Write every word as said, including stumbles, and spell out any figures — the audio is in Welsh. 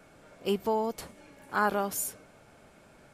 ei fod, aros,